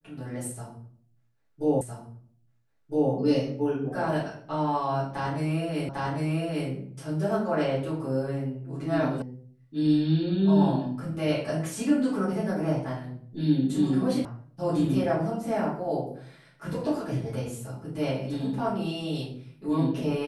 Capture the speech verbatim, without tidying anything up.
좀 놀랬어. 뭐, 뭐, 왜, 뭘, 뭐. 그러니까 어 나는 나는 전자상거래 쪽은 우리나라 음, 무슨 어 음, 근데 그러니까 지금도 그렇게 생각을 해 나는. 음, 중국이 음, 훨씬 더 음, 디테일하고 섬세하고 그 똑똑하게 잘 돼 있어. 근데 이제 음, 쿠팡이 음. 요렇게